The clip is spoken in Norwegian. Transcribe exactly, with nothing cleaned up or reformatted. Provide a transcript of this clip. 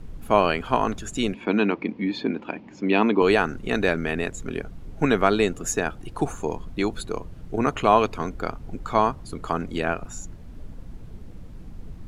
erfaring har Ann-Kristin funnet noen usunne trekk som gjerne går igjen i en del menighetsmiljø. Hun er veldig interessert i hvorfor de oppstår, og hun har klare tanker om hva som kan gjøres.